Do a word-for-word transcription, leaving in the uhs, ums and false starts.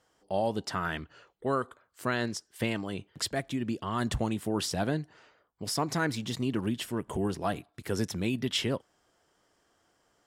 all the time. Work, friends, family, expect you to be on twenty-four seven. Well, sometimes you just need to reach for a Coors Light because it's made to chill.